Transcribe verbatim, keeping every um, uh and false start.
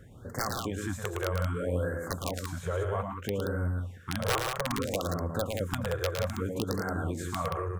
Det kanske finns historia med fantastiskt. Jag har ju varit... Jag har varit på de delarna och träffat en del. Jag träffade till och med Elvis farbror